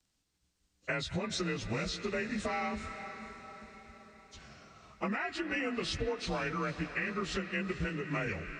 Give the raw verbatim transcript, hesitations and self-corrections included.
As Clemson is west of eighty-five, imagine being the sports writer at the Anderson Independent Mail.